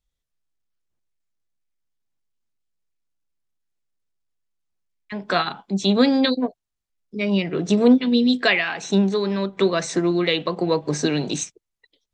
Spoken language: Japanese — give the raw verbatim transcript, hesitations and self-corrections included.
なんか、自分の、何やろ、自分の耳から心臓の音がするぐらいバクバクするんです。